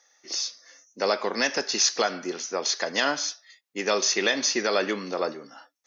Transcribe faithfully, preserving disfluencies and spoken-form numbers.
De la corneta xisclant dins dels canyars i del silenci de la llum de la lluna.